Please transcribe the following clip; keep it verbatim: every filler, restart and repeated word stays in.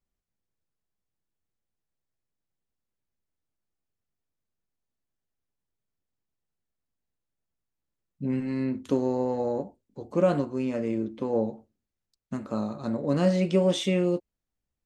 うーんと、僕らの分野で言うと、なんか、あの、同じ業種